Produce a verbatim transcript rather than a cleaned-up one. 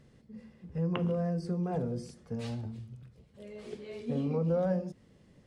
El mundo en su mano está. El mundo en